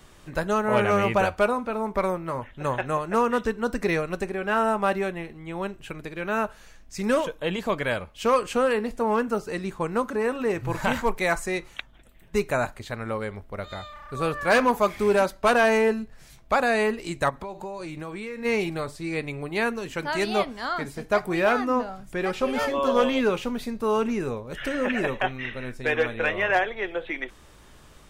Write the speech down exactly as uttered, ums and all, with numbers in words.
No, no, no, no, no, para, perdón, perdón, perdón, no, no, no, no, no te, no te creo, no te creo nada, Mario, ni, ni buen, yo no te creo nada. Si no, yo elijo creer. Yo, yo en estos momentos elijo no creerle, ¿por qué? Porque hace décadas que ya no lo vemos por acá. Nosotros traemos facturas para él, para él, y tampoco, y no viene, y nos sigue ninguneando, y yo está entiendo bien, ¿no? que se, se está, está cuidando, cuidando se pero está yo cuidando. me siento dolido, yo me siento dolido, estoy dolido con, con el señor Pero Mario. Extrañar a alguien no significa